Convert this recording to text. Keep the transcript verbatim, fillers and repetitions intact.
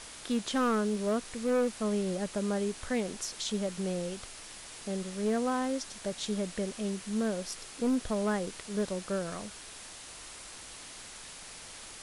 Qi-Chan looked ruefully at the muddy prints she had made, and realized that she had been a most impolite little girl.